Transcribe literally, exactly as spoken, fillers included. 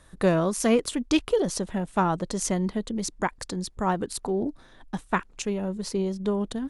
Girls say it's ridiculous of her father to send her to Miss Braxton's private school, a factory overseer's daughter.